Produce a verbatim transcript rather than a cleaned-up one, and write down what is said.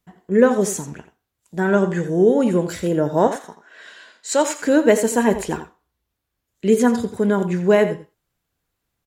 leur ressemble. Dans leur bureau, ils vont créer leur offre, sauf que ben, ça s'arrête là. Les entrepreneurs du web